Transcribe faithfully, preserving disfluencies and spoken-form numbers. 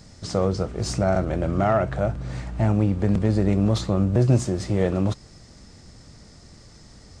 episodes of Islam in America, and we've been visiting Muslim businesses here in the Muslim